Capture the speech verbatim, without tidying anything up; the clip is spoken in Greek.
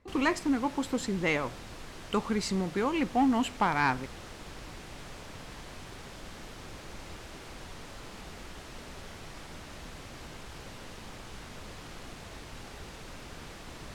Τουλάχιστον εγώ πώς το συνδέω. Το χρησιμοποιώ λοιπόν ως παράδειγμα.